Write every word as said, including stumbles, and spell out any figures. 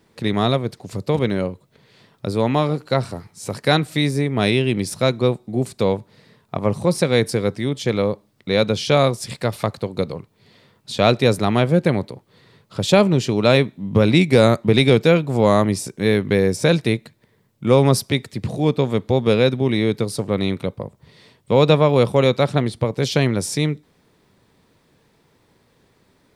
הקלימה עליו את תקופתו בניו יורק. אז הוא אמר ככה, שחקן פיזי, מהיר עם משחק גוף טוב, אבל חוסר היצירתיות שלו ליד השער שיחקה פקטור גדול. שאלתי אז למה הבאתם אותו? חשבנו שאולי בליגה, בליגה יותר גבוהה, בסלטיק, לא מספיק טיפחו אותו, ופה ברדבול יהיו יותר סובלניים כלפיו. ועוד דבר, הוא יכול להיות אחלה מספר תשע, אם לשים